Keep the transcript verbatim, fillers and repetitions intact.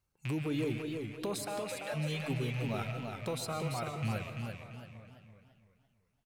गुबैयै तोसा बैदामनि गुबै मुङा तोसा मार्कमोन।